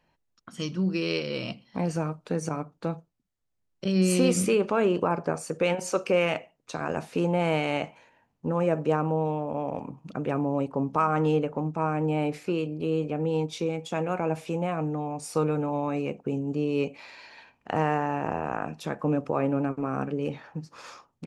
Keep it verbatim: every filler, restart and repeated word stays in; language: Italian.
sei tu che... Esatto, esatto. Sì, E... sì, poi guarda, se penso che cioè, alla fine noi abbiamo, abbiamo i compagni, le compagne, i figli, gli amici, cioè loro alla fine hanno solo noi e quindi eh, cioè, come puoi non amarli?